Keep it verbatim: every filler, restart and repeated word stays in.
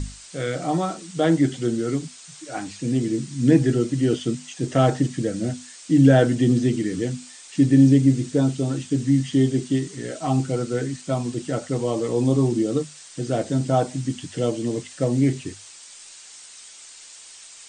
Ee, ama ben götüremiyorum. Yani işte ne bileyim nedir o biliyorsun işte tatil planı. İlla bir denize girelim. İşte denize girdikten sonra işte büyükşehirdeki e, Ankara'da, İstanbul'daki akrabalar onlara uğrayalım. E zaten tatil bitti. Trabzon'a vakit kalmıyor ki.